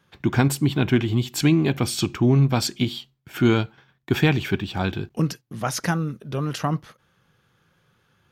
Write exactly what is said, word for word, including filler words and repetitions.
Du kannst mich natürlich nicht zwingen, etwas zu tun, was ich für gefährlich für dich halte. Und was kann Donald Trump